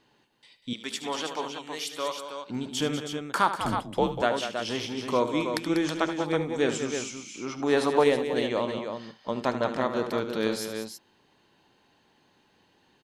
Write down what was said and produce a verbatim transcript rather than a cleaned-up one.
I być może powinieneś to niczym katu oddać rzeźnikowi, który, że tak powiem, wiesz, już, już mu jest obojętny i on, on tak naprawdę to, to jest